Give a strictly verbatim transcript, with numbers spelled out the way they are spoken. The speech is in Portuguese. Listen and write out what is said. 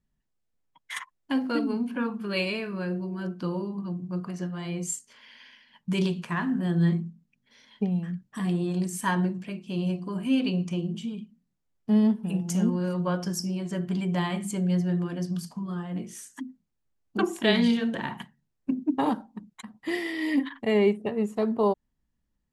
Tá com algum problema, alguma dor, alguma coisa mais delicada, né? Sim. Aí eles sabem para quem recorrer, entende? Então Uhum. eu boto as minhas habilidades e as minhas memórias musculares para Sim. ajudar. É, isso, isso é bom.